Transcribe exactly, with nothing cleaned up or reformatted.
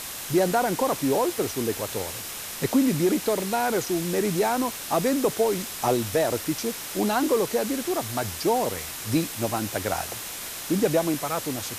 di andare ancora più oltre sull'equatore e quindi di ritornare su un meridiano avendo poi al vertice un angolo che è addirittura maggiore di novanta gradi. Quindi abbiamo imparato una